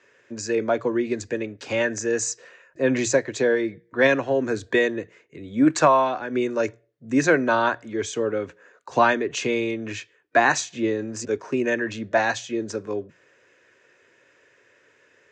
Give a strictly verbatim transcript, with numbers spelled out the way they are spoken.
Say Michael Regan's been in Kansas. Energy Secretary Granholm has been in Utah. I mean, like, these are not your sort of climate change bastions, the clean energy bastions of the